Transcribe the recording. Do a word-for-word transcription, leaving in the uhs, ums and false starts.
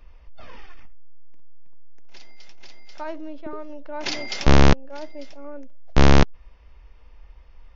Greif mich an, greif mich an, greif mich an.